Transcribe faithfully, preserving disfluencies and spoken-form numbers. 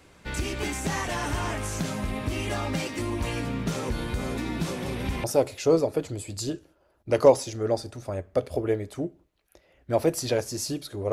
Pensé à quelque chose, en fait, je me suis dit, d'accord, si je me lance et tout, enfin, il n'y a pas de problème et tout. Mais en fait, si je reste ici, parce que voilà.